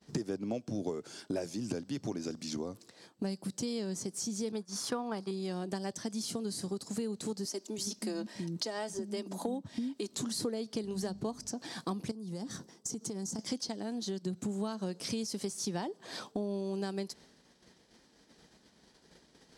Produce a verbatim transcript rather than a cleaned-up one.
événement pour euh, la ville d'Albi et pour les Albigeois? Bah écoutez, euh, cette sixième édition, elle est euh, dans la tradition de se retrouver autour de cette musique euh, jazz, d'impro et tout le soleil qu'elle nous apporte en plein hiver. C'était un sacré challenge de pouvoir euh, créer ce festival. On a maintenant